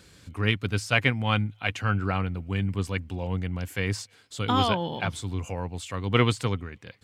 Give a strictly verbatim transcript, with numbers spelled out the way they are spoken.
great. But the second one, I turned around and the wind was like blowing in my face. So it was oh. an absolute horrible struggle, but it was still a great day.